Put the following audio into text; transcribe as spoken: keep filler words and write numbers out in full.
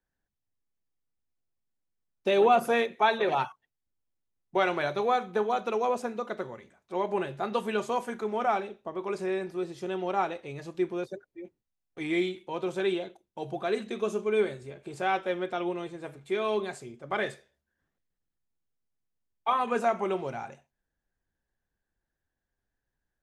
Te voy a hacer par de bajas. Bueno, mira, te, voy a- te, voy a- te lo voy a basar en dos categorías. Te lo voy a poner tanto filosófico y morales, para ver cuáles serían tus decisiones morales en esos tipos de escenarios. Y otro sería apocalíptico supervivencia. Quizás te meta alguno de ciencia ficción y así, ¿te parece? Vamos a empezar por los morales.